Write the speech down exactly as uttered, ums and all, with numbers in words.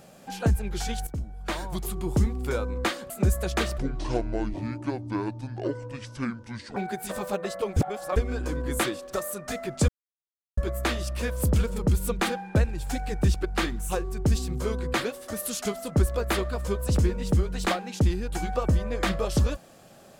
Steins im Geschichtsbuch, wozu berühmt werden, das ist der Stichpunkt. Kammerjäger werden auch durch Fame durch Ungezieferverdichtung, Smiths Himmel im Gesicht. Das sind dicke Gibbets, die ich kiff, spliffe bis zum Tipp, wenn ich ficke dich mit links. Halte dich im Würgegriff, bis du stirbst, du bist bei circa vierzig, bin ich würdig, Mann, ich steh hier drüber wie ne Überschrift.